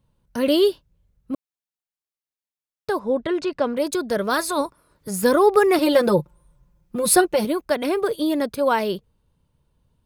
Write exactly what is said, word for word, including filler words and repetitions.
अड़े! मूंखे त होटल जे कमिरे जो दरवाज़ो ज़रो बि न हिलंदो। मूं सां पहिरियों कॾहिं बि इएं न थियो आहे।